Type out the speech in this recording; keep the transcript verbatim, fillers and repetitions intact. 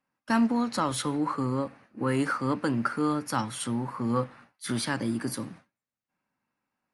甘波早熟禾为禾本科早熟禾属下的一个种。